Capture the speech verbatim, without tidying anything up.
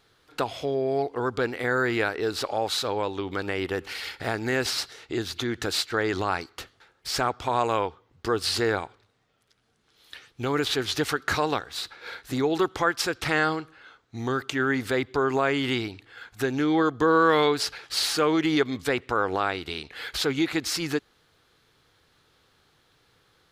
The whole urban area is also illuminated, and this is due to stray light. Sao Paulo, Brazil. Notice there's different colors. The older parts of town, mercury vapor lighting. The newer boroughs, sodium vapor lighting. So you could see the